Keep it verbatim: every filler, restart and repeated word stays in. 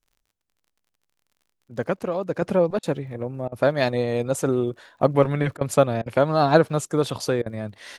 دكاترة اه دكاترة بشري اللي هم فاهم يعني الناس الأكبر مني بكام سنة يعني فاهم، أنا عارف ناس كده شخصيا يعني.